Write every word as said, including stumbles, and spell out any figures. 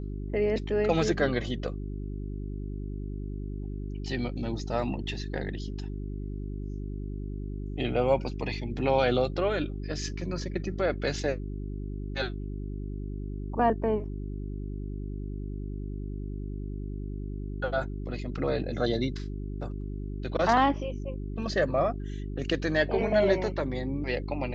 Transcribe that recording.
Sería estuve como ese cangrejito. Sí, me, me gustaba mucho ese cangrejito. Y luego, pues, por ejemplo, el otro, el, es que no sé qué tipo de pez es. El, ¿Cuál pez? por ejemplo, el, el rayadito. ¿Te acuerdas Ah, sí, sí. cómo se llamaba? El que tenía como una aleta Eh, también, veía como en